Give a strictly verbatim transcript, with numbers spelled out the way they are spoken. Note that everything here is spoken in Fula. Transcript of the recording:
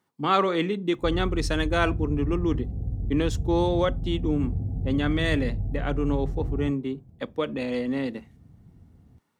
maaro e liɗɗi ko ñamri Sénégal ɓurdi lollude UNESCO watti ɗum e ñamele ɗe aduna o fof rendi e poɗɗe renede.